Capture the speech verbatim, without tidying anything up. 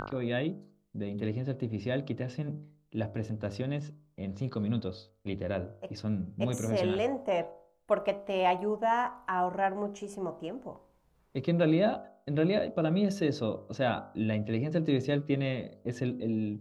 que hoy hay de inteligencia artificial que te hacen las presentaciones en cinco minutos, literal, y son muy profesionales. Excelente, porque te ayuda a ahorrar muchísimo tiempo. Es que en realidad, en realidad para mí es eso, o sea, la inteligencia artificial tiene, es el, el